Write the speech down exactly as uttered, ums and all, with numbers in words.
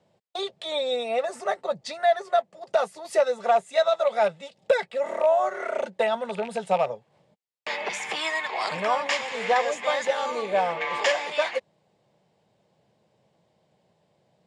Iki, eres una cochina, eres una puta sucia, desgraciada, drogadicta. ¡Qué horror! Te amo, nos vemos el sábado. No, Miki, ya voy para allá, amiga. Espera, espera.